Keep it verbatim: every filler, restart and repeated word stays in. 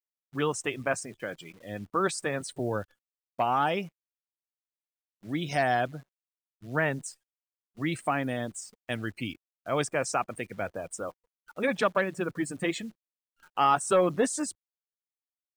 real estate investing strategy. And BRRRR stands for buy, rehab, rent, refinance, and repeat. I always got to stop and think about that. So I'm going to jump right into the presentation. Uh, so this is